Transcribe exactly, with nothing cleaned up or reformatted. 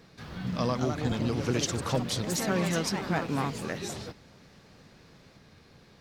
I like walking in a little village called Compton. The Surrey Hills are quite marvellous.